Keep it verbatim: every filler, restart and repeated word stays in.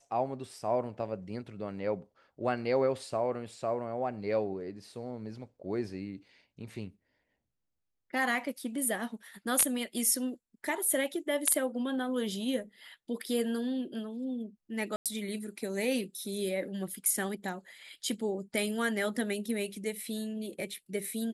alma do Sauron tava dentro do anel. O anel é o Sauron e o Sauron é o anel. Eles são a mesma coisa e, enfim. Caraca, que bizarro. Nossa, me- isso. Cara, será que deve ser alguma analogia? Porque num, num negócio de livro que eu leio, que é uma ficção e tal, tipo, tem um anel também que meio que define, é, tipo, define